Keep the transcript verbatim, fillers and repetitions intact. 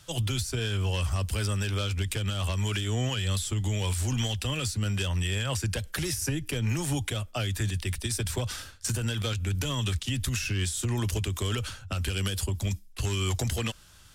De Sèvres, après un élevage de canards à Mauléon et un second à Voulementin la semaine dernière, c'est à Clessé qu'un nouveau cas a été détecté. Cette fois, c'est un élevage de dindes qui est touché. Selon le protocole, un périmètre contre, comprenant